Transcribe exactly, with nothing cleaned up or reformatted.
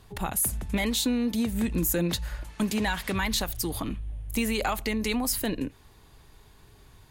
Menschen, die wütend sind und die nach Gemeinschaft suchen, die sie auf den Demos finden.